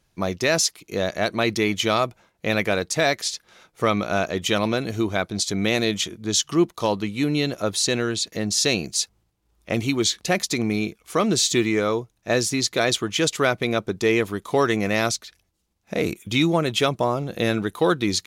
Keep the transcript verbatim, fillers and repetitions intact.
my desk uh, at my day job, and I got a text from uh, a gentleman who happens to manage this group called the Union of Sinners and Saints. And he was texting me from the studio as these guys were just wrapping up a day of recording and asked, hey, do you want to jump on and record these